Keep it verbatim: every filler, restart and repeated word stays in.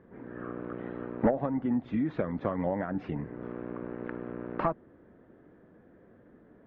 我看見主常在我眼前，他